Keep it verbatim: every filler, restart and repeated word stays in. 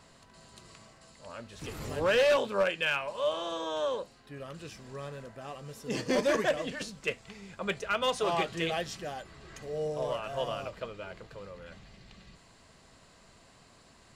Oh, I'm just getting railed right now. Oh, dude, I'm just running about. I'm missing. Oh, there we go. You're just dead. I'm a. I'm also oh, a good. Dude, I just got. Hold on, hold on. I'm coming back. I'm coming over there.